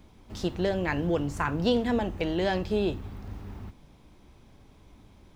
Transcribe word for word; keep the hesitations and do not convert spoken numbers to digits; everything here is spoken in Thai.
คิดเรื่องนั้นวนซ้ำยิ่งถ้ามันเป็นเรื่องที่